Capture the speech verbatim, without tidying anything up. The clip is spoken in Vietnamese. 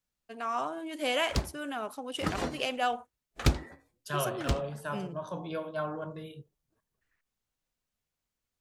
Nó như thế đấy, chứ là không có chuyện nó không thích em đâu. Trời ơi, sao ừ. Chúng nó không yêu nhau luôn đi.